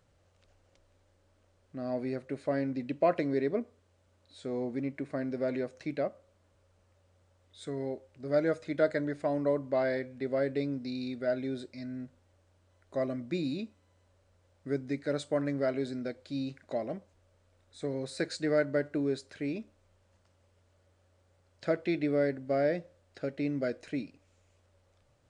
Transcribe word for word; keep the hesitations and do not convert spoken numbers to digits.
Now we have to find the departing variable. So we need to find the value of theta. So the value of theta can be found out by dividing the values in column B with the corresponding values in the key column. So six divided by two is three. thirty divided by thirteen by three.